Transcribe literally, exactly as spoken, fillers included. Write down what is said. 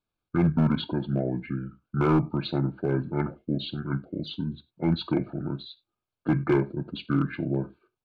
In Buddhist cosmology, merit personifies unwholesome impulses, unskillfulness, the death of the spiritual life.